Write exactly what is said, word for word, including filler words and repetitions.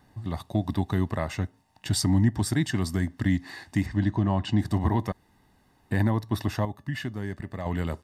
lahko kdo kaj vpraša, če se mu ni posrečilo zdaj pri teh velikonočnih dobrotah. Ena od poslušalk piše, da je pripravljala